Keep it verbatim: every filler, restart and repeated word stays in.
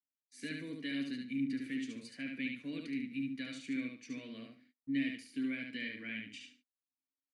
Several thousand individuals have been caught in industrial trawler nets throughout their range.